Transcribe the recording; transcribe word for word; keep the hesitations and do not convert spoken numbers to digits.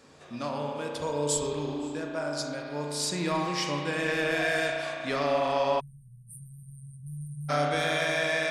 نام تو سرود بزم قدسیان شده یا